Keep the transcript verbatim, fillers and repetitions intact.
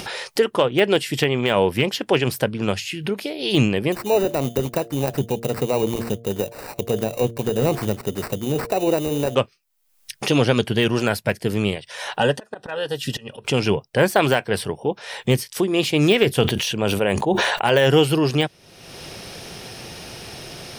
Tylko jedno ćwiczenie miało większy poziom stabilności, drugie inny, więc może tam delikatnie inaczej popracowały mięśnie odpowiadające na przykład za stabilność stawu ramiennego, czy możemy tutaj różne aspekty wymieniać. Ale tak naprawdę to ćwiczenie obciążyło ten sam zakres ruchu, więc twój mięsień nie wie, co ty trzymasz w ręku, ale rozróżnia